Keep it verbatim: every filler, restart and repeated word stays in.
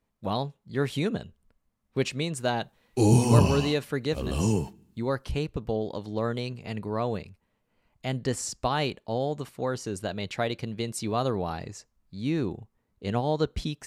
well, you're human, which means that oh, you are worthy of forgiveness. Hello. You are capable of learning and growing. And despite all the forces that may try to convince you otherwise, you, in all the peaks